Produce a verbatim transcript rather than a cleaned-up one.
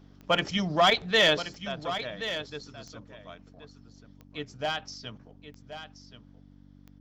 But if you write this, but if you that's write okay. this, this is the simplified okay. form. This is the simplified. It's that simple. It's that simple.